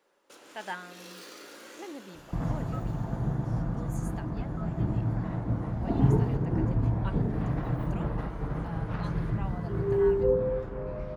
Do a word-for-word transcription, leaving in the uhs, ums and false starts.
Ta-dam! Bene bimba, voglio bimba. Non si sta niente bene, vogliono stare attaccati a me, al ventiquattro, uhm, quando provo ad allontanarmi